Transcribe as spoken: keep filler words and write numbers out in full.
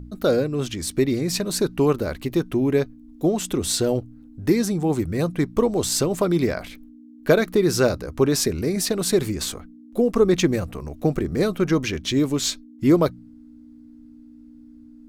cinquenta anos de experiência no setor da arquitetura, construção, desenvolvimento e promoção familiar. Caracterizada por excelência no serviço, comprometimento no cumprimento de objetivos e uma